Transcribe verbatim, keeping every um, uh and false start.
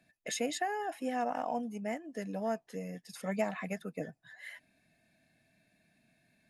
شاشة فيها بقى on demand اللي هو ت تتفرّجي على حاجات وكده.